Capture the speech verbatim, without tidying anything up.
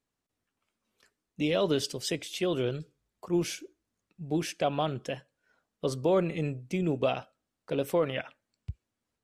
The eldest of six children, Cruz Bustamante was born in Dinuba, California.